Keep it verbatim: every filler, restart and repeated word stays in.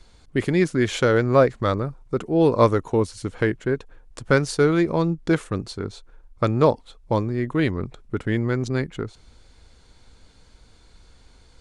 We can easily show in like manner that all other causes of hatred depend solely on differences, and not on the agreement between men's natures.